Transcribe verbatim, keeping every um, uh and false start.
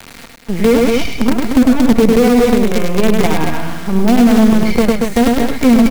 ויש גוף מאוד גדול וידע, המון המון